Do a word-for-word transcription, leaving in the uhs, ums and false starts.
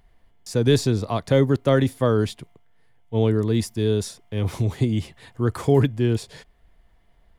So this is October thirty-first when we released this, and we recorded this